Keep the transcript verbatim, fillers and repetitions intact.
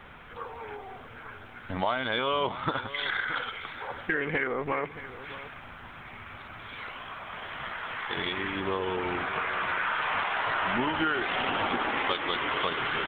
Am I in Halo? You're in Halo, man. Halo. Move your... Like, like, like...